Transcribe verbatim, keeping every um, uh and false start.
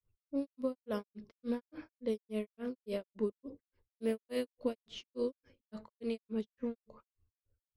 Umbo la mtima lenye rangi ya buluu limewekwa juu ya kuni ya machungwa.